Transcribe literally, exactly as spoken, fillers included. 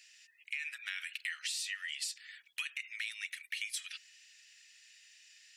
and the Mavic Air series, but it mainly competes with